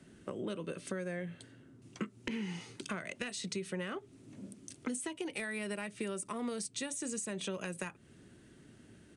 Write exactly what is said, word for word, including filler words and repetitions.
a little bit further. All right, that should do for now. The second area that I feel is almost just as essential as that